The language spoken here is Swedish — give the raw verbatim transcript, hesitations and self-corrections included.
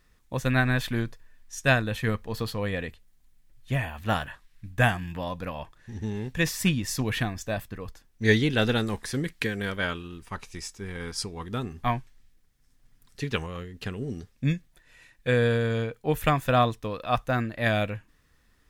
Och sen när den är slut ställer sig upp och så sa Erik: jävlar, den var bra. Mm. Precis så känns det efteråt. Jag gillade den också mycket när jag väl faktiskt eh, såg den. Ja. Tyckte den var kanon. Mm. Uh, och framförallt då att den är